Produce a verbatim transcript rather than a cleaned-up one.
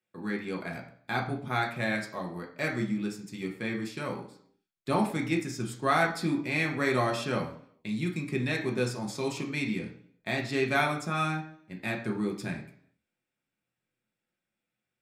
radio app, Apple Podcasts, or wherever you listen to your favorite shows. Don't forget to subscribe to and rate our show, and you can connect with us on social media at Jay Valentine and at The Real Tank.